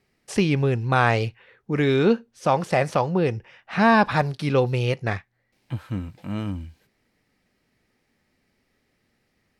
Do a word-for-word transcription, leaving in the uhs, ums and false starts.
สี่หมื่น ไมล์หรือ สองแสนสองหมื่นห้าพัน กิโลเมตรนะอืม